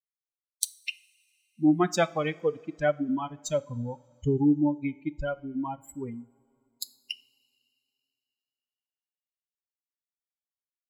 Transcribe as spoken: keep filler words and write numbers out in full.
Muma chakore kod kitabu mar chakruok to rumo gi kitabu mar fweny.